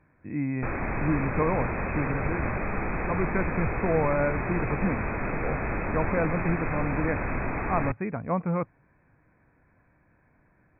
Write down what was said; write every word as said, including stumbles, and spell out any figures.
i juli förra året, tjugohundrafyra. Jag har sett att det finns två eh, sidor på smink. Jag har själv inte hittat någon direkt andra sidan. Jag har inte hört